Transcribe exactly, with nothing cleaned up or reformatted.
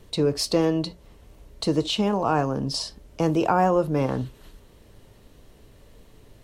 to extend to the Channel Islands and the Isle of Man.